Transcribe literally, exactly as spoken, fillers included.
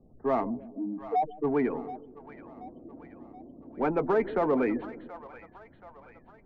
drum, stops the wheel. When the brakes are released,